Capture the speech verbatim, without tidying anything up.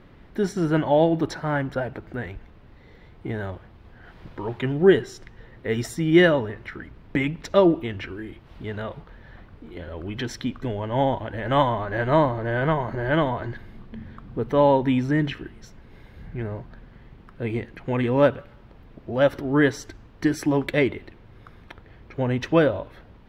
This is an all-the-time type of thing. You know, broken wrist, A C L injury, big toe injury, you know. You know, we just keep going on and on and on and on and on with all these injuries. You know, again, twenty eleven, left wrist dislocated. twenty twelve,